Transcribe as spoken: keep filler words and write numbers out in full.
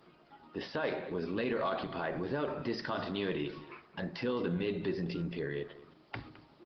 The site was later occupied without discontinuity until the mid-Byzantine period.